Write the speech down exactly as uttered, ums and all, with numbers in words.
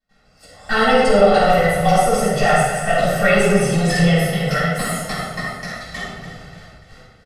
Anecdotal evidence also suggests that the phrase was used against